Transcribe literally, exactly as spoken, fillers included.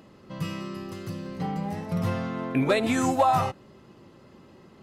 And when you walk